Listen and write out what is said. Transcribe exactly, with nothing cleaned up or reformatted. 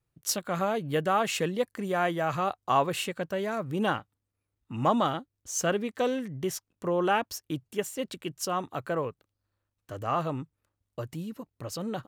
चिकित्सकः यदा शल्यक्रियायाः आवश्यकतया विना मम सर्विकल् डिस्क् प्रोलाप्स् इत्यस्य चिकित्साम् अकरोत् तदाहम् अतीव प्रसन्नः।